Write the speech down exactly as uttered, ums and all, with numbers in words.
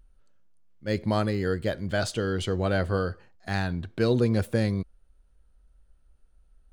make money or get investors or whatever, and building a thing